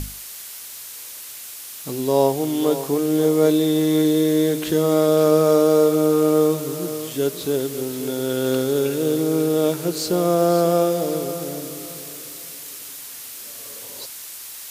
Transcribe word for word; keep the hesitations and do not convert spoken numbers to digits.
اللهم كن لوليك حجة بن الحسن